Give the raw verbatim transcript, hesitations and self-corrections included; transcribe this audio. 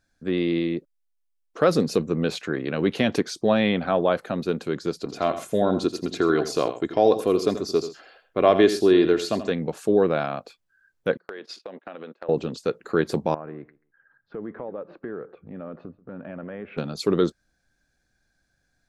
the presence of the mystery. You know, we can't explain how life comes into existence, how it forms its material self. We call it photosynthesis, but obviously there's something before that that creates some kind of intelligence that creates a body. So we call that spirit. You know, it's, it's been animation. It's sort of as